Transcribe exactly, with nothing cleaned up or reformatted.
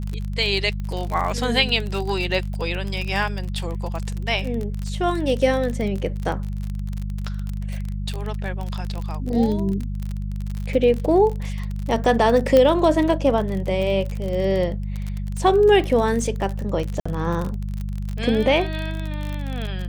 이때 이랬고 막 음. 선생님 누구 이랬고 이런 얘기하면 좋을 것 같은데 음, 추억 얘기하면 재밌겠다. 졸업 앨범 가져가고 음. 그리고 약간 나는 그런 거 생각해봤는데 그 선물 교환식 같은 거 있잖아. 근데 음.